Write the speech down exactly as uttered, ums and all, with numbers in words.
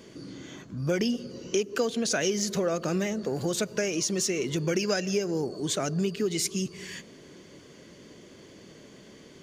बड़ी, एक का उसमें साइज़ थोड़ा कम है, तो हो सकता है इसमें से जो बड़ी वाली है वो उस आदमी की हो जिसकी